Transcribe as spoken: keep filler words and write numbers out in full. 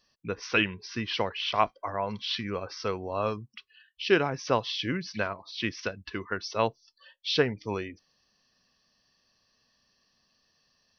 The same seashore shop our own Sheila so loved. Should I sell shoes now, she said to herself, shamefully